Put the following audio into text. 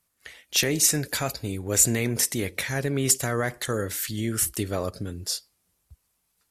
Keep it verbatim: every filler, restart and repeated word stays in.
Jason Kotny was named the Academy's Director of Youth Development.